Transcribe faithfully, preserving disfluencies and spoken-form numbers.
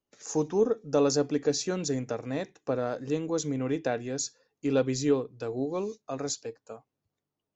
Futur de les aplicacions a Internet per a llengües minoritàries i la visió de Google al respecte.